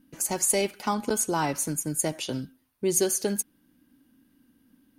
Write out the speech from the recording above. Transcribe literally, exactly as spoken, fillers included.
have saved countless lives since inception. Resistance